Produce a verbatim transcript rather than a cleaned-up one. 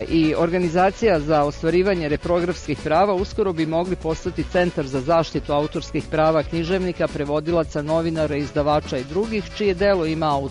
I Organizacija za ostvarivanje reprografskih prava uskoro bi mogli postati centar za zaštitu autorskih prava književnika, prevodilaca, novinara, izdavača i drugih, čije delo ima autor.